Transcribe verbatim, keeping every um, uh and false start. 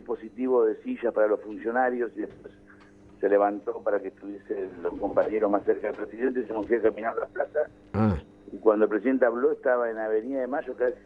dispositivo de sillas para los funcionarios y después se levantó para que estuviesen los compañeros más cerca del presidente. Se nos fue a caminar a la plaza ah. y cuando el presidente habló estaba en Avenida de Mayo, casi